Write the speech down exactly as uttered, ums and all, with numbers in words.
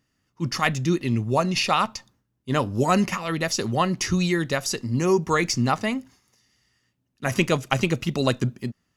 who tried to do it in one shot, you know, one calorie deficit, one two-year deficit, no breaks, nothing. And I think of I think of people like the